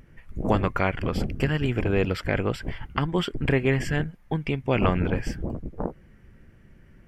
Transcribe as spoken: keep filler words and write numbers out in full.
Cuando Carlos queda libre de los cargos, ambos regresan un tiempo a Londres.